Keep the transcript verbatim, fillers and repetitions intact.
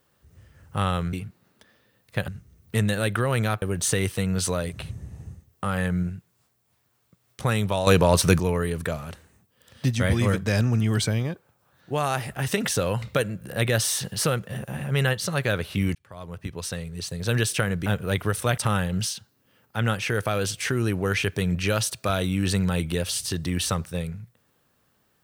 Um, kind of in that, like growing up, I would say things like, "I'm playing volleyball to the glory of God." Did you right? believe or, it then when you were saying it? Well, I, I think so, but I guess so. I'm, I mean, it's not like I have a huge problem with people saying these things. I'm just trying to be like reflect times. I'm not sure if I was truly worshiping just by using my gifts to do something